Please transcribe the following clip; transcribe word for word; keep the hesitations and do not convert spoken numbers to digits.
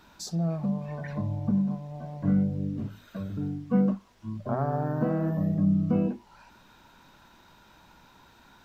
Snow. I